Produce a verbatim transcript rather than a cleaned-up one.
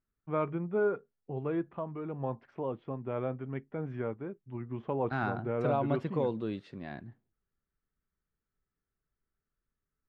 verdiğinde olayı tam böyle mantıksal açıdan değerlendirmekten ziyade duygusal açıdan Ha, değerlendiriyorsun travmatik ya. olduğu için yani.